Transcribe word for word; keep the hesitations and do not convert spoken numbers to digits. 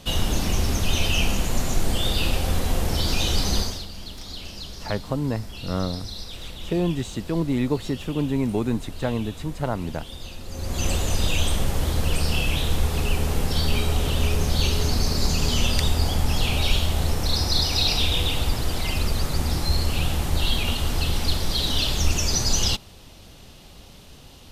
잘 컸네. 어. 최윤주씨, 쫑디 일곱 시에 출근 중인 모든 직장인들 칭찬합니다.